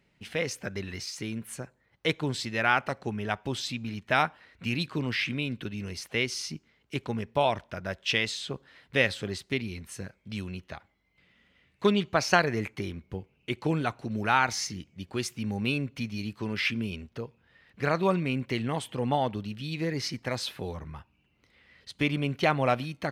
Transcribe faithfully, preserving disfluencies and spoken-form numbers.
manifesta dell'essenza è considerata come la possibilità di riconoscimento di noi stessi e come porta d'accesso verso l'esperienza di unità. Con il passare del tempo e con l'accumularsi di questi momenti di riconoscimento, gradualmente il nostro modo di vivere si trasforma. Sperimentiamo la vita